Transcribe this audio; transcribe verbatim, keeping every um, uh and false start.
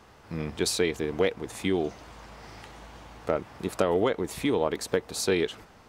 and just see if they're wet with fuel. But if they were wet with fuel, I'd expect to see it